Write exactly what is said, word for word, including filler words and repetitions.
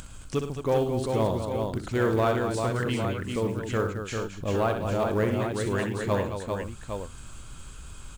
Flip of gold was gone, the clear light of summer evening filled the church, a light without radiance or any color.